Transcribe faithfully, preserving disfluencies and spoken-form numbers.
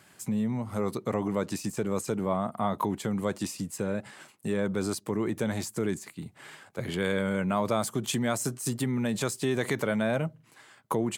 s ním rok dva tisíce dvacet dva a koučem dva tisíce je bezesporu i ten historický. Takže na otázku, čím já se cítím nejčastěji, tak je trenér. Kouč